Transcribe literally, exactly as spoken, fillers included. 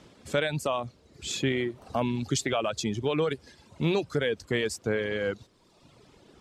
diferența și am câștigat la cinci goluri. Nu cred că este